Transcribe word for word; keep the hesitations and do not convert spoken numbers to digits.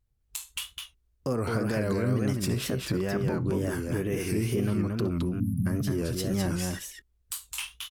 Oruhagara rw'eminekye eshatu ya bogoya ruri haihi n'omutumba omu rangi ya kinyaatsi.